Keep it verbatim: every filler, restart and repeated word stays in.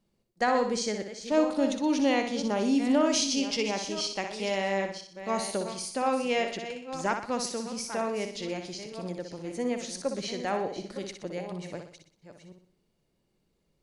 dałoby się przełknąć różne jakieś naiwności, czy jakieś takie prostą historię, czy za prostą historię, czy jakieś takie niedopowiedzenia. Wszystko by się dało ukryć pod jakimś